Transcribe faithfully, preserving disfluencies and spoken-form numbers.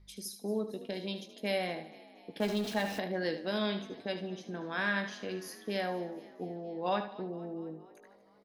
escuta, o que a gente quer, o que a gente acha relevante, o que a gente não acha, isso que é o, o, ó- o